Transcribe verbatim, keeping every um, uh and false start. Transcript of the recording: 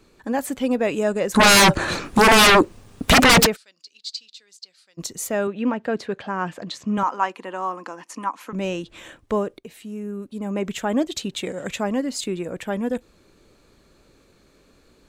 And that's the thing about yoga as well. You know, people are different. Each teacher is different. So you might go to a class and just not like it at all and go, that's not for me. But if you, you know, maybe try another teacher or try another studio or try another